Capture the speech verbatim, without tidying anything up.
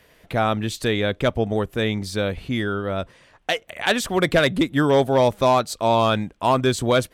Com. Just a, a couple more things uh, here. Uh, I, I just want to kind of get your overall thoughts on on this West